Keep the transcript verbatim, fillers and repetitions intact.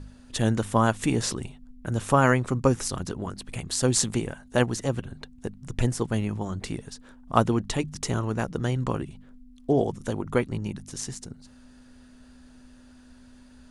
turned the fire fiercely, and the firing from both sides at once became so severe that it was evident that the Pennsylvania Volunteers either would take the town without the main body, or that they would greatly need its assistance.